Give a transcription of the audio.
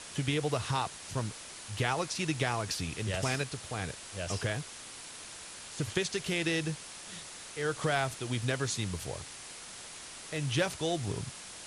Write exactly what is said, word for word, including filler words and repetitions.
to be able to hop from galaxy to galaxy and yes. planet to planet. Yes. Okay? Sophisticated aircraft that we've never seen before. And Jeff Goldblum